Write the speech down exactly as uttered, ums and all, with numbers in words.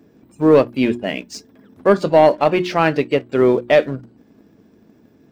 through a few things. First of all, I'll be trying to get through every